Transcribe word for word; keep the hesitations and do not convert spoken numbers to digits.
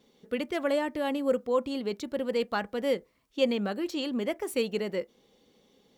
பிடித்த விளையாட்டு அணி ஒரு போட்டியில் வெற்றி பெறுவதைப் பார்ப்பது என்னை மகிழ்ச்சியில் மிதக்கச் செய்கிறது.